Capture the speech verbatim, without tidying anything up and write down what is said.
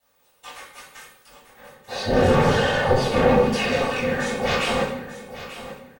Hospital detail here.